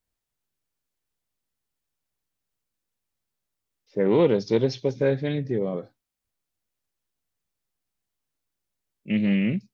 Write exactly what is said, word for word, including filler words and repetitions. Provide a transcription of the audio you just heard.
Seguro, es tu respuesta definitiva. Ujú.